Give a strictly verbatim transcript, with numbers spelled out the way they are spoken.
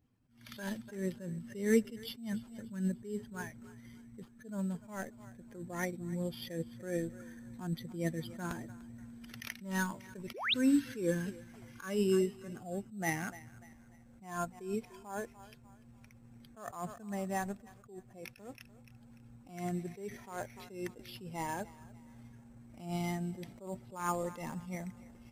but there is a very good chance that when the beeswax is put on the heart that the writing will show through onto the other side. Now, for the tree here, I used an old map. Now, these hearts are also made out of the school paper, and the big heart, too, that she has, and this little flower down here.